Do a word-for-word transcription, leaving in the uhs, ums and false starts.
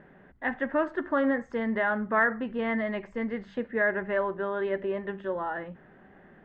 After post-deployment stand-down, Barb began an extended shipyard availability at the end of July.